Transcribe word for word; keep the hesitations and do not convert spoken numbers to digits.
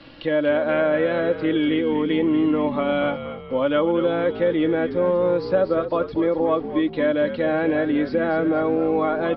لآيات لأولي النهى ولولا كلمة سبقت من ربك لكان لزاما وأجلا.